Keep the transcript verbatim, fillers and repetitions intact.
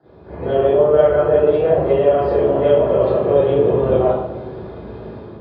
En el béisbol de Grandes Ligas, ella va a ser el mundial contra los Astros de Houston, donde va